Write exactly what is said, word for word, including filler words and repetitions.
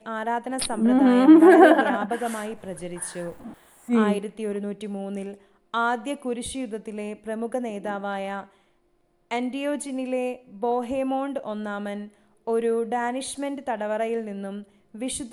ആരാധന സമ്പ്രദായം വളരെ വ്യാപകമായി പ്രചരിച്ചു. ആയിരത്തി ഒരുന്നൂറ്റി മൂന്നിൽ ആദ്യ കുരിശുയുദ്ധത്തിലെ പ്രമുഖ നേതാവായ ആന്റിയോജിനിലെ ബോഹേമോണ്ട് ഒന്നാമൻ ഒരു ഡാനിഷ്മെന്റ് തടവറയിൽ നിന്നും വിശുദ്ധ